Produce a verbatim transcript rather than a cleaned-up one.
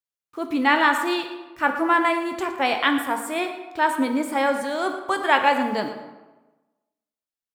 होफिनालासै खारखोमानायनि थाखाय आं सासे क्लासमेटनि सायाव जोबोद रागा जोंदों।